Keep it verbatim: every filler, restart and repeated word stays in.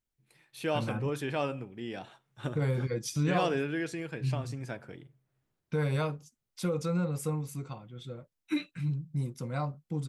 需要很很难。多学校的努力啊，对对，其实学校得要对这个事情很上嗯。心才可以。对，要就真正的深入思考，就是你怎么样布置